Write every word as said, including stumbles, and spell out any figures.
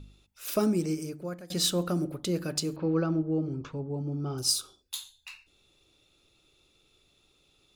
Famire ekwata kisooka mu kuteekateeka obulamu bw'omuntu obw'omu maaso.